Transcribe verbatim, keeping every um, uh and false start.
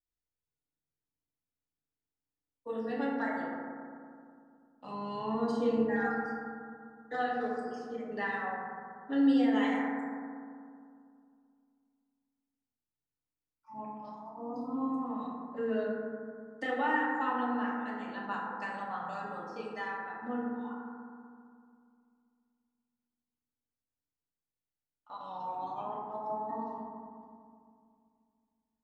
คุณไม่ค่อยไปเหรออ๋อเชียงดาวดอยหลวงเชียงดาวมันมีอะไรอ่ะอ๋อเออแต่ว่าความลำบากอันไหนลำบากกว่ากันระหว่างดอยหลวงเชียงดาวกับม่อนหออะอ๋อ